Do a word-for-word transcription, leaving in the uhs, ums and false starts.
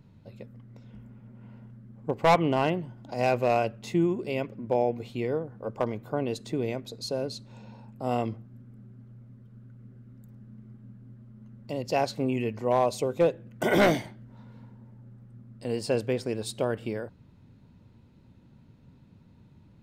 like it. For problem nine, I have a two amp bulb here, or pardon me, current is two amps, it says. Um, and it's asking you to draw a circuit. And it says basically to start here.